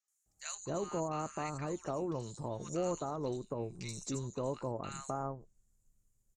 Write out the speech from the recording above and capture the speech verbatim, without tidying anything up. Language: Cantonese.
有個阿伯喺九龍塘窩打老道唔見咗個銀包